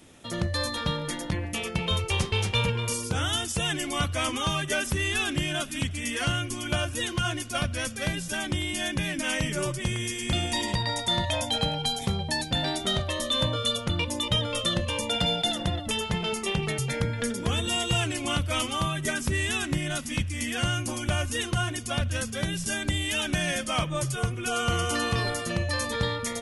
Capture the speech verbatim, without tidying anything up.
Sasa ni mwaka moja sio ni rafiki yangu, lazima nipate pesa niende Nairobi. Walala ni mwaka moja sio ni rafiki yangu, lazima nipate pesa nione Baba Tonglo.